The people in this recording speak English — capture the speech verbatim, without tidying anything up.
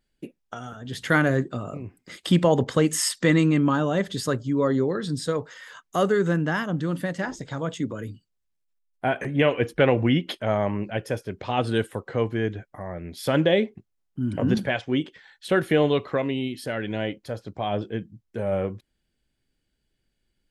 uh, just trying to uh, mm. keep all the plates spinning in my life, just like you are yours. And so other than that, I'm doing fantastic. How about you, buddy? Uh, you know, it's been a week. Um, I tested positive for COVID on Sunday mm-hmm. of this past week. Started feeling a little crummy Saturday night, tested positive. Uh,